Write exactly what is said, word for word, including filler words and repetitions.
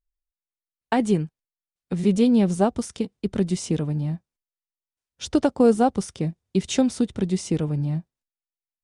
один. Введение в запуски и продюсирование. Что такое запуски и в чем суть продюсирования?